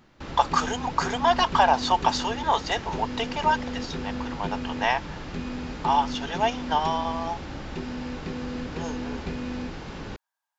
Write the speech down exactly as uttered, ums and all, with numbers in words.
あ、車、車だから、そうか、そういうのを全部持っていけるわけですね、車だとね。ああ、それはいいな。うんうん。